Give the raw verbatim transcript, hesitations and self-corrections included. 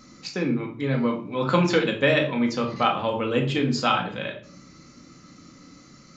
You know, we'll, we'll come to it in a bit when we talk about the whole religion side of it.